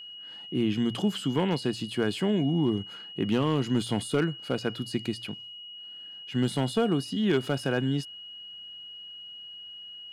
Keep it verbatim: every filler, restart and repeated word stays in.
Et je me trouve souvent dans cette situation où euh, eh bien, je me sens seul face à toutes ces questions. Je me sens seul aussi euh, face à l'administration.